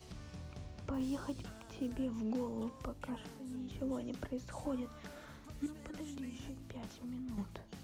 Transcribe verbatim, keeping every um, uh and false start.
поехать тебе в голову, пока что ничего не происходит. Ну подожди еще пять минут.